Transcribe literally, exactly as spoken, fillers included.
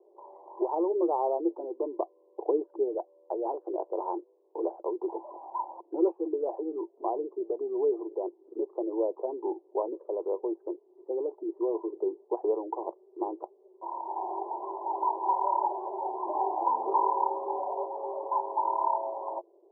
waxaa lagu magacaabaa midkani damba qoyskeeda ayaa halkan asalahan oo la xogta nolosha libaaxyadu maalintii badiba way hurdaan midkani waa tambo waa mid kala beeqo qoyskan isaga laftiisa waa hurday wax yar uun ka hor maanta